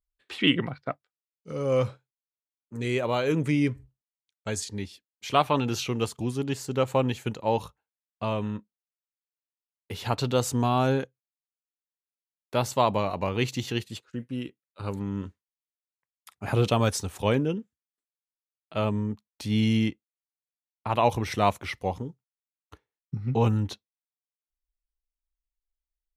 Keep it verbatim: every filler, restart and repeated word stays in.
Pipi gemacht habe. Äh, nee, aber irgendwie, weiß ich nicht. Schlafwandeln ist schon das Gruseligste davon. Ich finde auch, ähm, ich hatte das mal, das war aber, aber richtig, richtig creepy. Ähm, ich hatte damals eine Freundin, ähm, die hat auch im Schlaf gesprochen. Mhm. Und